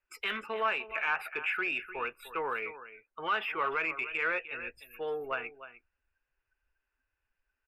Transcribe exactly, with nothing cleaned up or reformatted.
It's impolite to ask a tree for its story, unless you are ready to hear it in its full length.